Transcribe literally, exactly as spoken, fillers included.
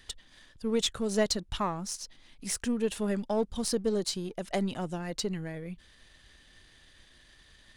through which Cosette had passed, excluded for him all possibility of any other itinerary.